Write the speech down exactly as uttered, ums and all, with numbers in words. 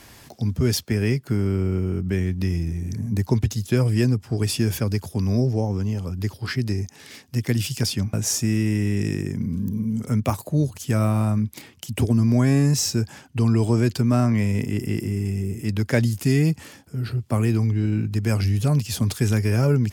On peut espérer que ben, des, des compétiteurs viennent pour essayer de faire des chronos, voire venir décrocher des, des qualifications. C'est un parcours qui, a, qui tourne moins, dont le revêtement est, est, est, est de qualité. Je parlais donc de, des berges du Tendre qui sont très agréables, mais